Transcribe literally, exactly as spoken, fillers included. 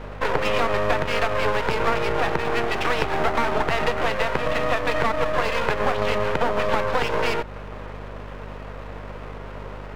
Contemplating the question, what was my place in?